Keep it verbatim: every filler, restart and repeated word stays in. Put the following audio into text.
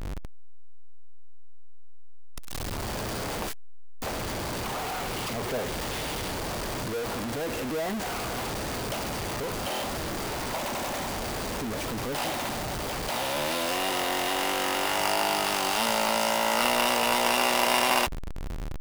Okay. Welcome back again. Oh. Too much compression.